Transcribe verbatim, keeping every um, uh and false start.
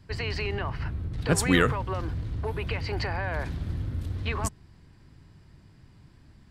It was easy enough. The That's real weird. problem will be getting to her. You have